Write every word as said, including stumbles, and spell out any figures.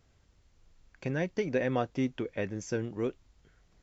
can I take the M R T to Anderson Road